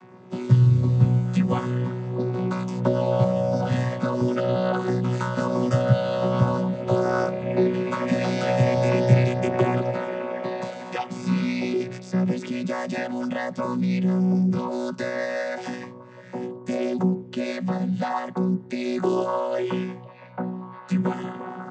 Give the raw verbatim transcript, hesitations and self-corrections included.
Sabes que ya llevo un rato mirándote. Tengo que bailar contigo hoy.